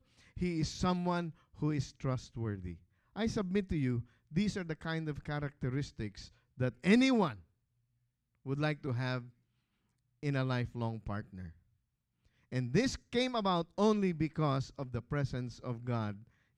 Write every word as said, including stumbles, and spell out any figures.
He is someone who is trustworthy. I submit to you, these are the kind of characteristics that anyone would like to have in a lifelong partner. And this came about only because of the presence of God